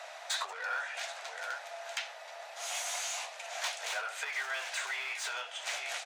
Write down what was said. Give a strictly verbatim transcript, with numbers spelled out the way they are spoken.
square, square. I gotta figure in three eighths of an inch.